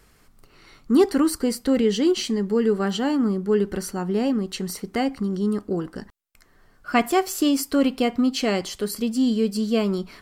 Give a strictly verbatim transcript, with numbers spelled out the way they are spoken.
Нет в русской истории женщины более уважаемой и более прославляемой, чем святая княгиня Ольга. Хотя все историки отмечают, что среди ее деяний